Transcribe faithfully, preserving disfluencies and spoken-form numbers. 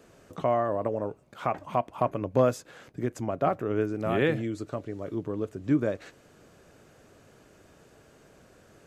car, or I don't want to hop hop hop on the bus to get to my doctor visit. Now yeah. I can use a company like Uber or Lyft to do that.